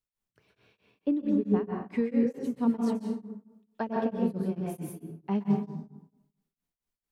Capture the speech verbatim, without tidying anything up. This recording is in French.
Et n'oubliez pas que c'est une formation à laquelle vous aurez accès à vie.